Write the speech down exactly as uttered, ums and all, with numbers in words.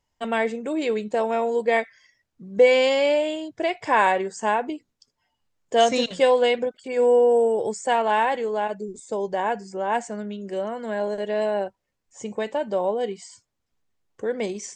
na margem do rio, então é um lugar bem precário, sabe? Tanto que Sim. eu lembro que o, o salário lá dos soldados lá, se eu não me engano, ela era cinquenta dólares por mês.